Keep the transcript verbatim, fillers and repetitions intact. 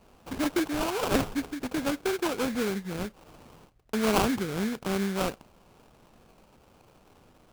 Because to be honest, because I think what we're doing here, and what I'm doing, and what